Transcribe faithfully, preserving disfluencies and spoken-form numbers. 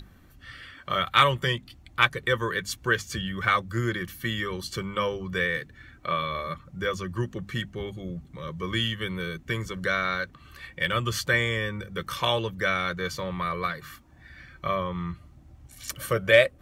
Uh, I don't think I could ever express to you how good it feels to know that uh, there's a group of people who uh, believe in the things of God and understand the call of God that's on my life. Um, for that,